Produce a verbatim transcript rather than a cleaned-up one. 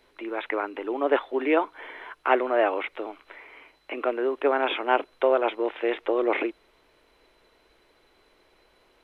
divas que van del uno de julio al uno de agosto. En Conde Duque van a sonar todas las voces, todos los ritmos